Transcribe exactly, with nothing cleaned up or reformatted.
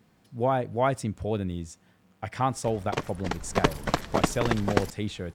why why it's important is I can't solve that problem with scale. By selling more t-shirts